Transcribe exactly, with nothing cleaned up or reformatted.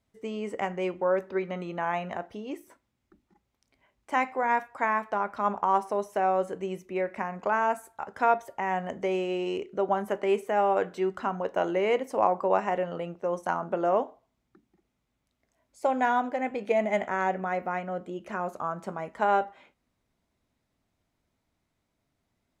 these, and they were three ninety-nine a piece. Techcraft Craft dot com also sells these beer can glass cups, and they the ones that they sell do come with a lid, so I'll go ahead and link those down below. So now I'm going to begin and add my vinyl decals onto my cup.